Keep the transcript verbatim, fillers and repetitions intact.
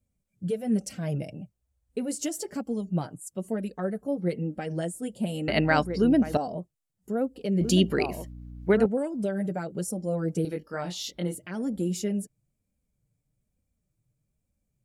Given the timing, it was just a couple of months before the article written by Leslie Kean and Ralph Blumenthal broke in the Debrief, where the world learned about whistleblower David Grush and his allegations